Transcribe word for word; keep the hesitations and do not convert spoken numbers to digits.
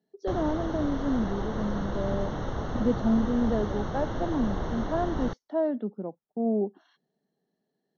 실제로 하는 건지는 모르겠는데 되게 정돈되고 깔끔한 느낌? 사람들 스타일도 그렇고